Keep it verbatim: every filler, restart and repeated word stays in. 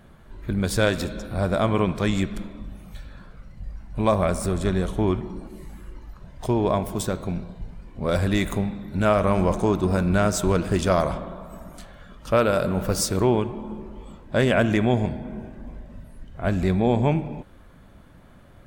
في المساجد، هذا أمر طيب. الله عز وجل يقول: قوا أنفسكم وأهليكم نارا وقودها الناس والحجارة. قال المفسرون: أي علموهم علموهم